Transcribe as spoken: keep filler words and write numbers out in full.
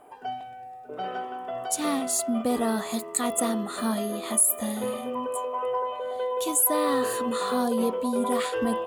چشم به راه قدم‌هایی هستند که زخم‌های بی‌رحم